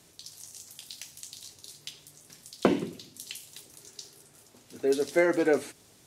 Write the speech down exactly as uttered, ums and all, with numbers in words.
There's a fair bit of